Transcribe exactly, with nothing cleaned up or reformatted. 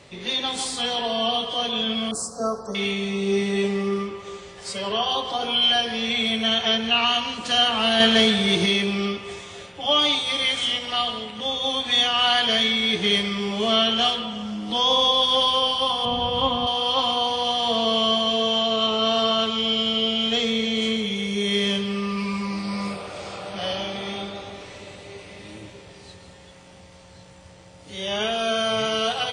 اهدنا الصراط المستقيم صراط الذين أنعمت عليهم غير المغضوب عليهم ولا الضالين. آمين. يا